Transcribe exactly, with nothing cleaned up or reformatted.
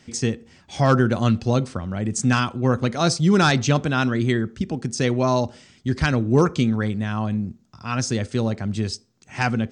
makes it harder to unplug from, right? It's not work. Like us, you and I jumping on right here, people could say, well, you're kind of working right now. And honestly, I feel like I'm just having a